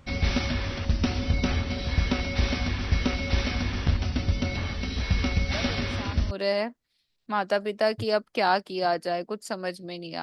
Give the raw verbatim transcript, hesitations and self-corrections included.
हो रहे हैं माता पिता की, अब क्या किया जाए कुछ समझ में नहीं